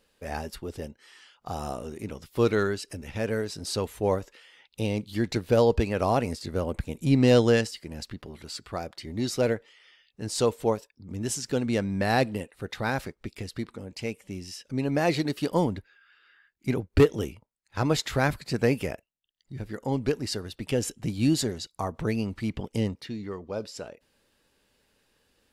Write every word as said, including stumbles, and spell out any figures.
ads within, uh, you know, the footers and the headers and so forth. And you're developing an audience, developing an email list. You can ask people to subscribe to your newsletter and so forth. I mean, this is going to be a magnet for traffic because people are going to take these. I mean, imagine if you owned, you know, Bitly. How much traffic do they get? You have your own Bitly service because the users are bringing people into your website.